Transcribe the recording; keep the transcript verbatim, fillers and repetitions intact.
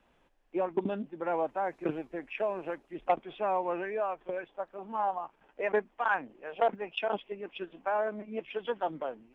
I argumenty brała takie, że te książek napisała, że ja, to jest taka znana. Ja wiem, pani, ja żadnej książki nie przeczytałem i nie przeczytam pani.